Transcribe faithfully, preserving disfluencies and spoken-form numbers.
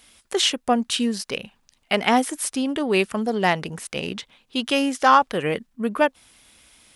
the ship on Tuesday, and as it steamed away from the landing stage, he gazed after it regretfully.